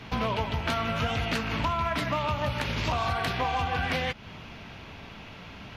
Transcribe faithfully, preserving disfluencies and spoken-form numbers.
No, I'm just a party boy, party boy, yeah.